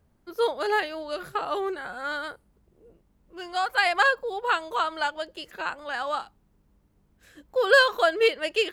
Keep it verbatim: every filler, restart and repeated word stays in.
สุขเวลาอยู่กับเขานะมึงเข้าใจป่ะกูพังความรักมากี่ครั้งแล้วอ่ะกูเลือกคนผิดมากี่